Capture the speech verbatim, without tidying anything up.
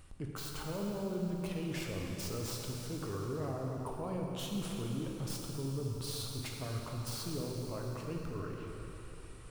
External indications as to figure are acquired chiefly as to the limbs, which are concealed by drapery.